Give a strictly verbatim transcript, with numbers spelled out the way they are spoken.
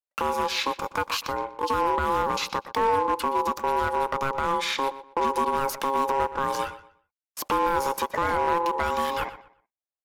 Ты защита, так что я боялась, что кто-нибудь увидит меня в неподобающей джентльменской видовой позе. Спина затекла, ноги болели.